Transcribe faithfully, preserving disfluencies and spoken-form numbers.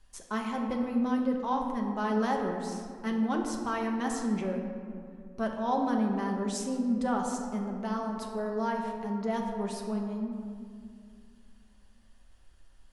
I had been reminded often by letters, and once by a messenger, but all money matters seemed dust in the balance where life and death were swinging.